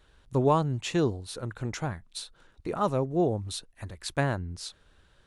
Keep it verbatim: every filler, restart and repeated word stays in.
The one chills and contracts, the other warms and expands.